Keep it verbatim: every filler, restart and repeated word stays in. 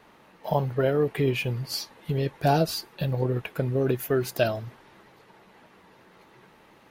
On rare occasions, he may pass in order to convert a first down.